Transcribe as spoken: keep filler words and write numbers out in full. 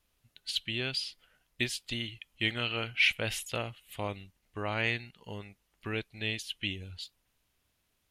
Spears ist die jüngere Schwester von Brian und Britney Spears.